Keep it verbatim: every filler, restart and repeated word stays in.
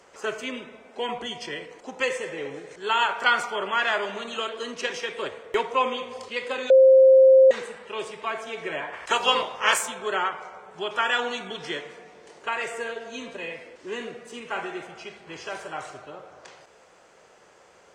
să fim complice cu P S D-ul la transformarea românilor în cerșetori. Eu promit fiecărui într-o situație grea că vom asigura votarea unui buget care să intre în ținta de deficit de șase la sută,